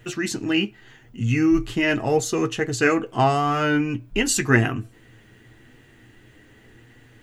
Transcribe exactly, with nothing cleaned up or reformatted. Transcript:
Just recently, you can also check us out on Instagram.